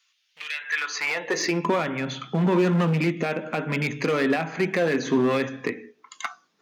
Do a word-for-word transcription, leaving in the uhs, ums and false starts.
Durante los siguientes cinco años, un gobierno militar administró el África del Sudoeste.